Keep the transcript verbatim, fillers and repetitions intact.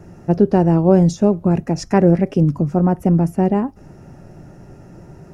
Garatuta dagoen software kaskar horrekin konformatzen bazara,